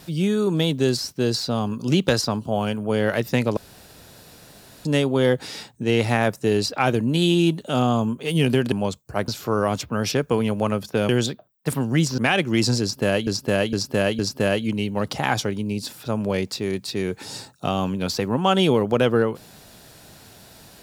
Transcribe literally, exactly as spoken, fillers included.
you made this this um, leap at some point where I think a lot where they have this either need, um, you know, they're the most practiced for entrepreneurship, but you know, one of the there's different reasons, dramatic reasons is that is that is that is that you need more cash or you need some way to to um, you know save more money or whatever.